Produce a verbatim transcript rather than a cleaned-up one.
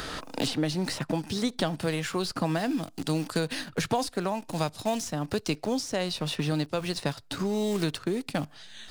j'imagine que ça complique un peu les choses quand même. Donc, euh, je pense que l'angle qu'on va prendre, c'est un peu tes conseils sur le sujet. On n'est pas obligé de faire tout le truc.